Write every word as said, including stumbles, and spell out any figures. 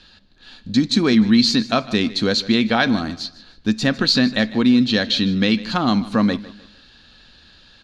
Due to a recent update to S B A guidelines, the ten percent equity injection may come from a